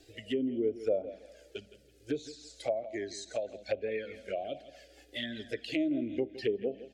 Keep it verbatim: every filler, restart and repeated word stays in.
begin with uh, the, this talk is called the Paideia of God, and at the Canon book table,